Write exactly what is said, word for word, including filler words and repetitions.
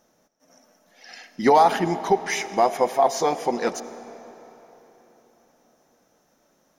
Joachim Kupsch war Verfasser von Erzählungen